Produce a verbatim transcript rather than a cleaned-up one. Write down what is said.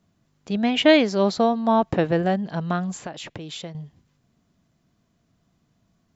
Dementia is also more prevalent among such patients